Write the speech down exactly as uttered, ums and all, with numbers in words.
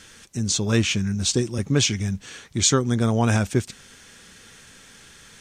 insulation. In a state like Michigan, you're certainly going to want to have fifty